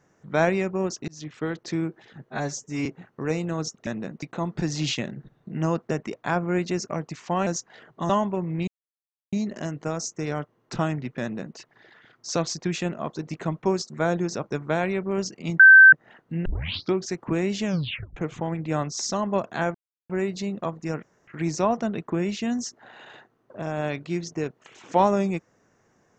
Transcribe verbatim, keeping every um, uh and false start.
Variables is referred to as the Reynolds decomposition. Note that the averages are defined as ensemble mean and thus they are time dependent. Substitution of the decomposed values of the variables in Stokes equation, performing the ensemble averaging of the resultant equations uh, gives the following